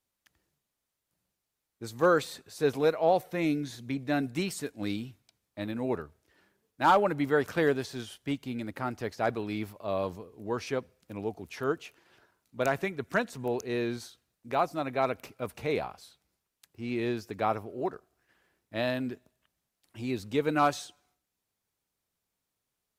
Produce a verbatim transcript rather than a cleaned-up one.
This verse says, let all things be done decently and in order. Now, I want to be very clear. This is speaking in the context, I believe, of worship in a local church. But I think the principle is God's not a God of, of chaos. He is the God of order. And He has given us